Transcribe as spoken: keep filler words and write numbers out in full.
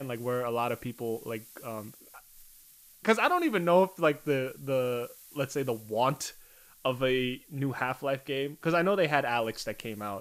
like where a lot of people like, um, because I don't even know if like the the let's say the want of a new Half-Life game, because I know they had Alyx that came out,